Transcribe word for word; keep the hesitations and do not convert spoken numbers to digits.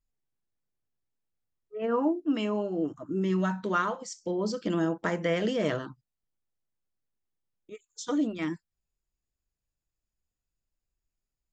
Eu, meu, meu atual esposo, que não é o pai dela, e ela. E a cachorrinha.